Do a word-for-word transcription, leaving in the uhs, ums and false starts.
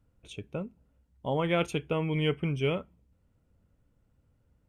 gerçekten. Ama gerçekten bunu yapınca